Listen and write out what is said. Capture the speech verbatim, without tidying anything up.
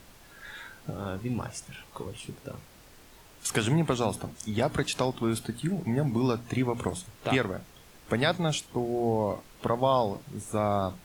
Вимастер, Ковальчук, да. Скажи мне, пожалуйста, я прочитал твою статью, у меня было три вопроса. Да. Первое. Понятно, что провал за